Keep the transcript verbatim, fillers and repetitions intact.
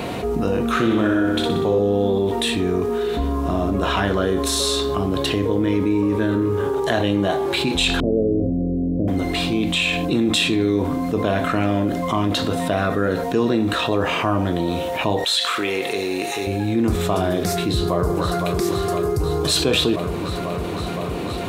the creamer to the bowl to um, the highlights on the table, maybe even adding that peach color and the peach into the background, onto the fabric. Building color harmony helps create a, a unified piece of artwork, especially